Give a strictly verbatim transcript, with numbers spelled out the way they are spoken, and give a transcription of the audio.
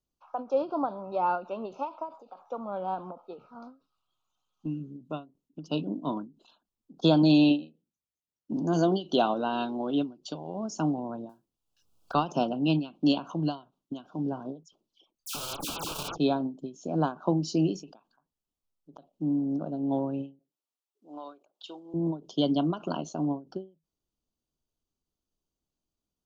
Tâm trí của mình vào chuyện gì khác hết, chỉ tập trung là làm một việc thôi. Ừ, vâng, em thấy cũng ổn. Thiền thì nó giống như kiểu là ngồi yên một chỗ xong rồi có thể là nghe nhạc nhẹ không lời, nhạc không lời ấy. Thiền thì sẽ là không suy nghĩ gì cả, tập, gọi là ngồi ngồi tập trung, ngồi thiền nhắm mắt lại xong rồi cứ